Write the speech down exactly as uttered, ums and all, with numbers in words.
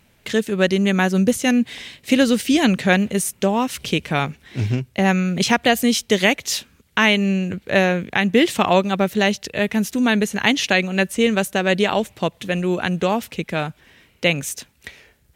Begriff, über den wir mal so ein bisschen philosophieren können, ist Dorfkicker. Mhm. Ähm, ich habe da jetzt nicht direkt ein, äh, ein Bild vor Augen, aber vielleicht äh, kannst du mal ein bisschen einsteigen und erzählen, was da bei dir aufpoppt, wenn du an Dorfkicker denkst.